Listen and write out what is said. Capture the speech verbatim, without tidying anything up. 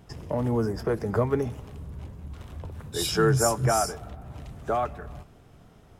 Only was expecting company? They Jesus. Sure as hell got it. Doctor,